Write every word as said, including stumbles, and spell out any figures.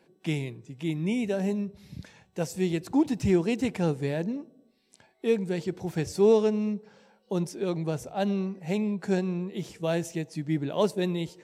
gehen. Sie gehen nie dahin, dass wir jetzt gute Theoretiker werden, irgendwelche Professoren uns irgendwas anhängen können. Ich weiß jetzt die Bibel auswendig